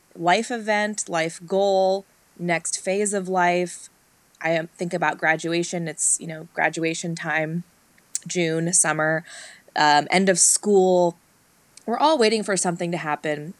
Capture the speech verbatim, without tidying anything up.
life event, life goal, next phase of life. I think about graduation. It's, you know, graduation time, June, summer, um, end of school. We're all waiting for something to happen